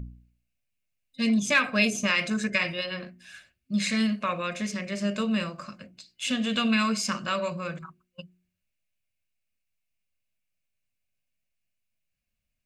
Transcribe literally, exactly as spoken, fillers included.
所以你现在回忆起来，就是感觉你生宝宝之前这些都没有考，甚至都没有想到过会有这样。